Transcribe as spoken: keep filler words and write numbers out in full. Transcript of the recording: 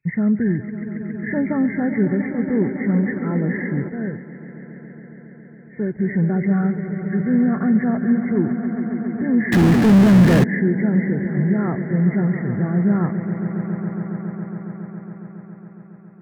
伤臂，肾上衰竭的速度相差了十倍，所以提醒大家一定要按照医嘱，定时定量的吃降血糖药跟降血压药。